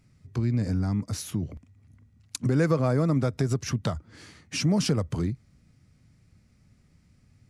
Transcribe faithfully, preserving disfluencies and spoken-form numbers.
פרי נעלם אסור. בלב הרעיון עמדה תזה פשוטה. שמו של הפרי